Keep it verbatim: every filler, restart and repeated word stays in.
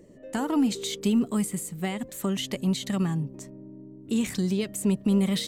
Darum ist die Stimme unser wertvollstes Instrument. Ich liebe es, mit meiner Stimme